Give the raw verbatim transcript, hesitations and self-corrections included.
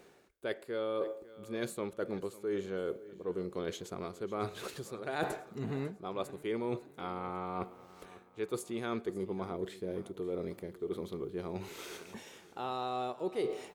tak uh, dnes som v takom postoji, že robím konečne sám na seba, čo som rád, mm-hmm. mám vlastnú firmu a že to stíham, tak mi pomáha určite aj túto Veronika, ktorú som som dotiahol. Uh, OK,